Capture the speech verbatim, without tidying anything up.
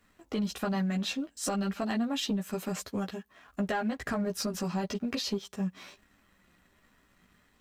die nicht von einem Menschen, sondern von einer Maschine verfasst wurde. Und damit kommen wir zu unserer heutigen Geschichte.